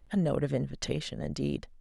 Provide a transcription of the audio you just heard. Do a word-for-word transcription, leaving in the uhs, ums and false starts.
A note of invitation, indeed.